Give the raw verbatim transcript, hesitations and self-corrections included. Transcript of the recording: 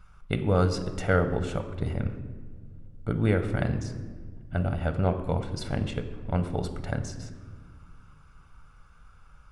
It was a terrible shock to him, but we are friends, and I have not got his friendship on false pretenses.